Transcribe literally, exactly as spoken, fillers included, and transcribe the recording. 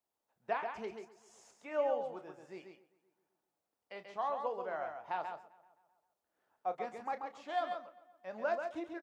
That takes skills with a Z. And Charles Oliveira has it. Against Michael Chandler. And let's keep your